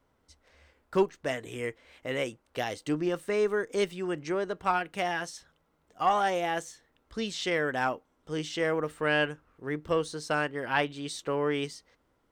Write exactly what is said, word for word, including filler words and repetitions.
Coach Ben here. And hey, guys, do me a favor. If you enjoy the podcast, all I ask, please share it out. Please share with a friend. Repost this on your I G stories.